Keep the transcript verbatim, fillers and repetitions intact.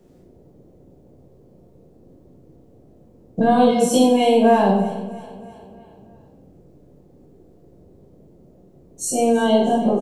No, yo sí me iba, sí, no, yo tampoco.